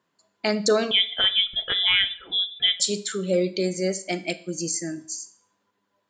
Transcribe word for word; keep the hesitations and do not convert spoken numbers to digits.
Antonio achieved through heritages and acquisitions.